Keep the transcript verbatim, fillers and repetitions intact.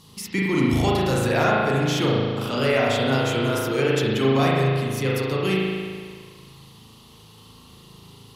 הספיקו למחות את הזיעה ולנשום אחרי השנה הראשונה הסוערת של ג'ו ביידן כנשיא ארצות הברית.